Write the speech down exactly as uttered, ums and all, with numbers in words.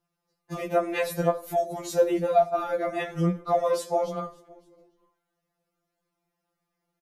La vida mestra fou concedida a Agamèmnon com a esposa.